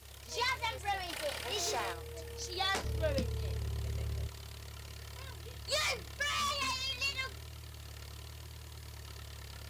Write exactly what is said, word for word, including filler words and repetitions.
She hasn't ruined it. Shout. She has ruined it. You Brian, you little...